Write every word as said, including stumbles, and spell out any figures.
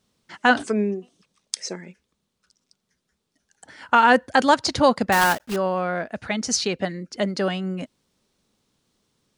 Um, From, sorry. I'd, I'd love to talk about your apprenticeship and, and doing